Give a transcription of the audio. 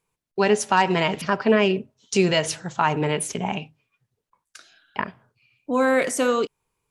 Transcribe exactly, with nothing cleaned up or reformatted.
What is five minutes? How can I do this for five minutes today? Yeah. Or so